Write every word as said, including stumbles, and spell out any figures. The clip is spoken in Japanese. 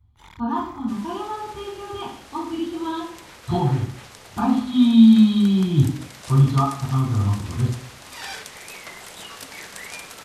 トラスコ中山の提供でお送りします。豆腐大好き。こんにちは、高野寺誠です。